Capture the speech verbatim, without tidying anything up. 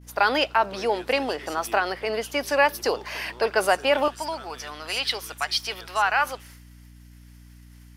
страны объем прямых иностранных инвестиций растет. Только за первое полугодие он увеличился почти в два раза.